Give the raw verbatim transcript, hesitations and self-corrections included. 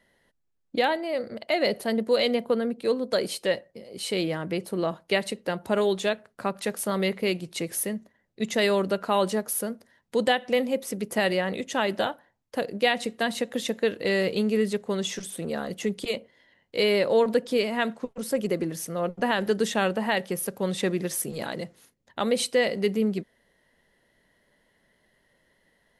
Yani evet, hani bu en ekonomik yolu da işte e, şey ya Beytullah, gerçekten para olacak, kalkacaksın Amerika'ya gideceksin, üç ay orada kalacaksın, bu dertlerin hepsi biter yani üç ayda ta- gerçekten şakır şakır e, İngilizce konuşursun yani çünkü e, oradaki hem kursa gidebilirsin orada hem de dışarıda herkesle konuşabilirsin yani ama işte dediğim gibi